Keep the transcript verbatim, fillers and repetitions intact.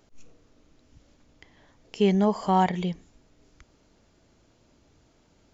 кино харли